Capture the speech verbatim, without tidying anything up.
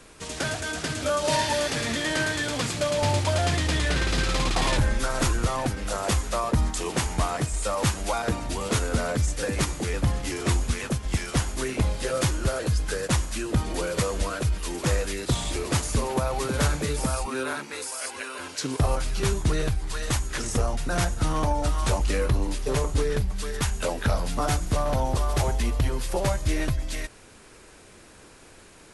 To argue with, cause I'm not home. Don't care who you're with, don't call my phone. Or did you forget?